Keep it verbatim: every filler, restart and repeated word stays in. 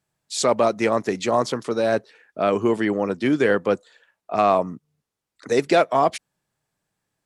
sub out Deontay Johnson for that, uh, whoever you want to do there. But um, they've got options.